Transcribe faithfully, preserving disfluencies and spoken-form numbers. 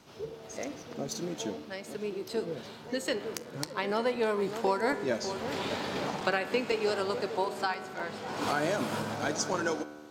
Okay. Nice to meet you. Nice to meet you too. Listen, I know that you're a reporter. Yes. But I think that you ought to look at both sides first. I am. I just want to know